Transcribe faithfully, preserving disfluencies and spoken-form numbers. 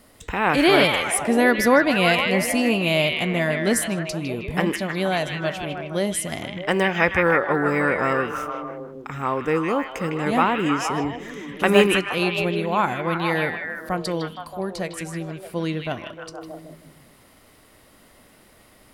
path. It like, is, because they're absorbing it, and they're seeing it, and they're listening to you. Parents and, don't realize how much we listen. And they're hyper aware of how they look and their yeah. bodies. And I mean, that's the age when you are, when your frontal cortex isn't even fully developed.